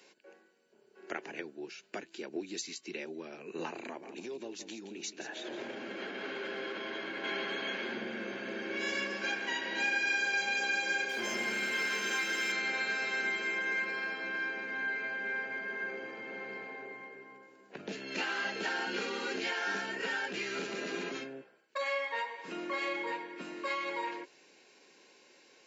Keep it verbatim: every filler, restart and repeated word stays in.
Prepareu-vos, perquè avui assistireu a la rebel·lió dels guionistes.